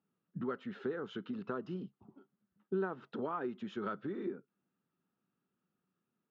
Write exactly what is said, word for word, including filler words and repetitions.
Dois-tu faire ce qu'il t'a dit? Lave-toi et tu seras pur.